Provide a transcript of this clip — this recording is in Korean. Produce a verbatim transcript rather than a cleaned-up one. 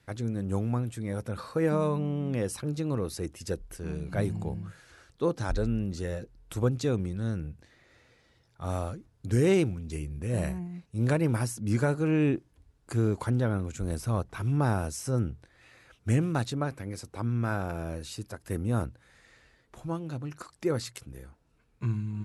가지고 있는 욕망 중에 어떤 허영의 음. 상징으로서의 디저트가 음. 있고 또 다른 이제 두 번째 의미는 어, 뇌의 문제인데 음. 인간이 맛, 미각을 그 관장하는 것 중에서 단맛은 맨 마지막 단계에서 단맛이 딱 되면 포만감을 극대화시킨대요. 음.